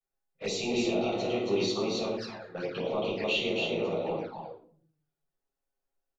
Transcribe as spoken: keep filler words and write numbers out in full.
Ezin zira atzerriko hizkuntzak bertoko ikasi hasierako.